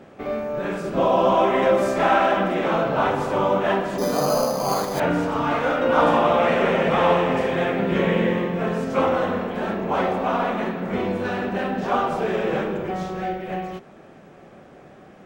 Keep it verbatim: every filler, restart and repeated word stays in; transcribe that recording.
There's the glory of Scandia, limestone and tulla, parquets, iron, iron, mountain and gate. There's Drummond and White Pine and Queensland and Johnson and Ridge Lake and